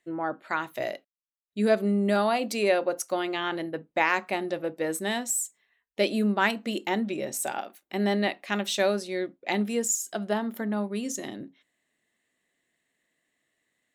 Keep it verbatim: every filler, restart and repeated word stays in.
more profit. You have no idea what's going on in the back end of a business that you might be envious of. And then it kind of shows you're envious of them for no reason.